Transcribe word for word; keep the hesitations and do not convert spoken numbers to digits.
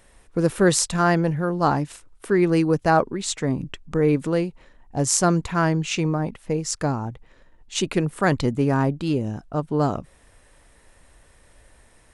For the first time in her life, freely without restraint, bravely, as sometime she might face God, she confronted the idea of love.